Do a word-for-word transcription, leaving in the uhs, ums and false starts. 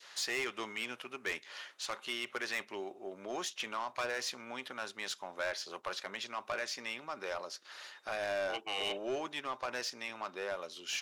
sei, eu domino, tudo bem. Só que, por exemplo, o Must não aparece muito nas minhas conversas, ou praticamente não aparece em nenhuma delas. É, uhum. O Old não aparece em nenhuma delas, o